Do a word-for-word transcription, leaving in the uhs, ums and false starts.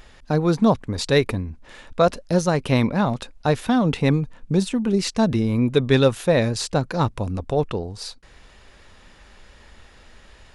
I was not mistaken, but as I came out, I found him miserably studying the bill of fare stuck up on the portals.